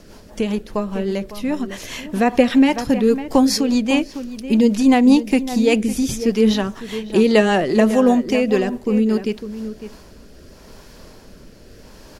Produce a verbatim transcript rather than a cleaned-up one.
Territoire lecture va permettre de consolider une dynamique qui existe déjà et la, la volonté de la communauté